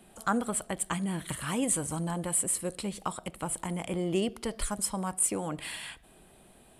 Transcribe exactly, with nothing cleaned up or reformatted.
anderes als eine Reise, sondern das ist wirklich auch etwas, eine erlebte Transformation.